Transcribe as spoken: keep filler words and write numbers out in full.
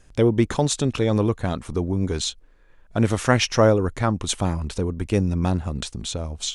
They would be constantly on the lookout for the Woongas, and if a fresh trail or a camp was found, they would begin the manhunt themselves.